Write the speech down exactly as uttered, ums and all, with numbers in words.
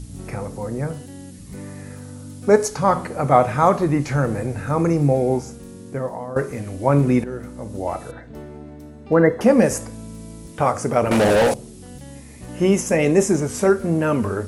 California. Let's talk about how to determine how many moles there are in one liter of water. When a chemist talks about a mole, he's saying this is a certain number